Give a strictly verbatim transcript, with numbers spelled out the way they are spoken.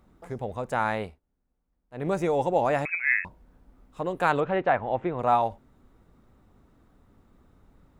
คือผมเข้าใจแต่ในเมื่อ ซี อี โอ เขาบอกว่าอยากให้เขาต้องการลดค่าใช้จ่ายของออฟฟิศของเรา